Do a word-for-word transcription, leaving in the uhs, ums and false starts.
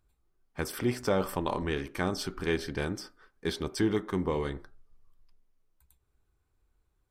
Het vliegtuig van de Amerikaanse president is natuurlijk een Boeing.